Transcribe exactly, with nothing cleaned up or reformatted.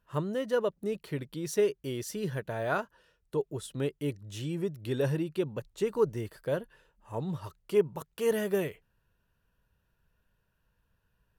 हमने जब अपनी खिड़की से ए.सी. हटाया तो उसमें एक जीवित गिलहरी के बच्चे को देखकर हम हक्के बक्के रह गए।